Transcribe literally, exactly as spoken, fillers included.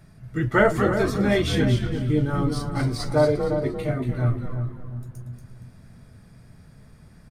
Prepare for detonation, he announced, and started the countdown.